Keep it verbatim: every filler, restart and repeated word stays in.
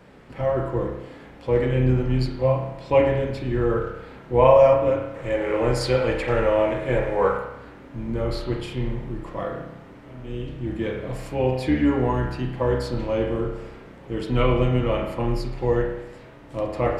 Power cord, plug it into the music wall, plug it into your wall outlet, and it'll instantly turn on and work. No switching required. You get a full two-year warranty, parts and labor. There's no limit on phone support. I'll talk